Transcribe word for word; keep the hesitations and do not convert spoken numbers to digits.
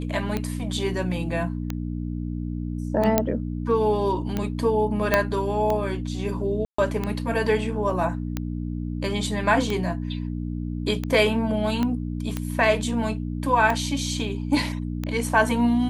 é muito fedida, amiga. Sério? Muito, muito morador de rua. Tem muito morador de rua lá. E a gente não imagina. E tem muito... E fede muito a xixi. Eles fazem